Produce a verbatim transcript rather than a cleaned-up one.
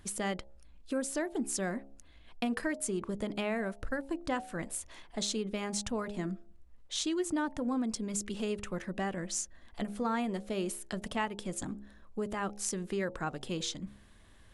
He said, "Your servant, sir," and curtsied with an air of perfect deference as she advanced toward him. She was not the woman to misbehave toward her betters and fly in the face of the catechism without severe provocation.